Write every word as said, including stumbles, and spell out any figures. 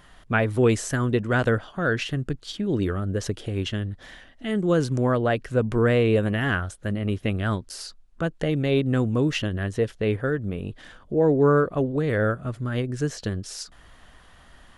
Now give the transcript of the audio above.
My voice sounded rather harsh and peculiar on this occasion, and was more like the bray of an ass than anything else, but they made no motion as if they heard me, or were aware of my existence.